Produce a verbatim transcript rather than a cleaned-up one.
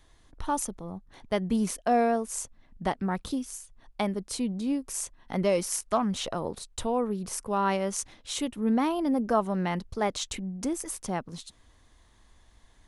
Possible that these earls, that marquis, and the two dukes, and those staunch old Tory squires should remain in a government pledged to disestablish